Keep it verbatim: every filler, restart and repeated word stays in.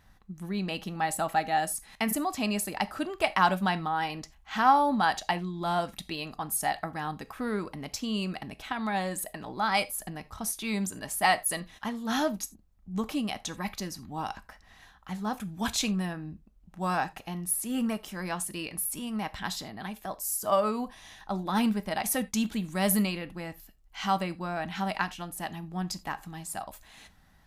remaking myself, I guess. And simultaneously, I couldn't get out of my mind how much I loved being on set around the crew and the team and the cameras and the lights and the costumes and the sets. And I loved looking at directors' work. I loved watching them work and seeing their curiosity and seeing their passion. And I felt so aligned with it. I so deeply resonated with how they were and how they acted on set. And I wanted that for myself.